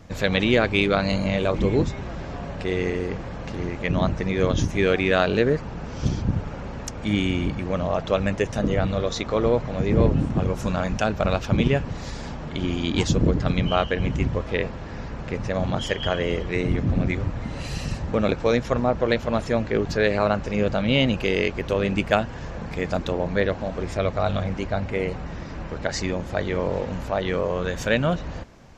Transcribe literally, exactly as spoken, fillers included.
Enfermería que iban en el autobús, que, que, que no han tenido, han sufrido heridas leves. Y, y bueno, actualmente están llegando los psicólogos, como digo, algo fundamental para las familias, y, y eso pues también va a permitir pues que, que estemos más cerca de, de ellos, como digo. Bueno, les puedo informar por la información que ustedes habrán tenido también, y que, que todo indica, que tanto bomberos como policía local nos indican que, pues, que ha sido un fallo, un fallo de frenos.